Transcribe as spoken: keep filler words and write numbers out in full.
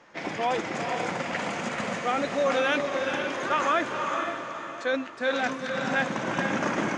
Right. Round the corner then. That way. Turn, turn left, left.